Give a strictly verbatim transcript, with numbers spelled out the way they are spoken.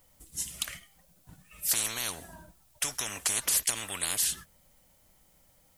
Fill meu, tu com que ets tan bonaç!